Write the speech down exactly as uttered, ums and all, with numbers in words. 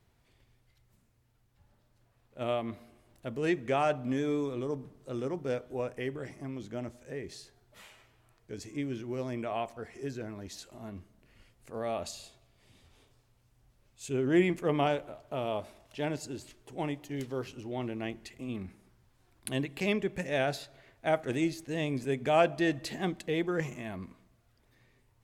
Um, I believe God knew a little, a little bit what Abraham was going to face, because he was willing to offer his only son for us. So reading from my, uh, Genesis twenty-two, verses one to nineteen. And it came to pass after these things that God did tempt Abraham